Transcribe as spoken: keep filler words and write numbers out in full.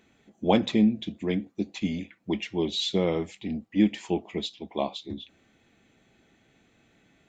went in to drink the tea, which was served in beautiful crystal glasses.